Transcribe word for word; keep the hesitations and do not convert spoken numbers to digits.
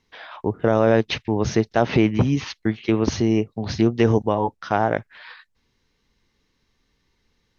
Outra hora, tipo, você tá feliz porque você conseguiu derrubar o cara.